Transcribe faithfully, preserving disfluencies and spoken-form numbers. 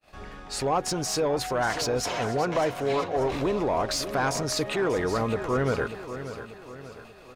Slots and sills for access, and one by four or wind locks fastened securely around the perimeter.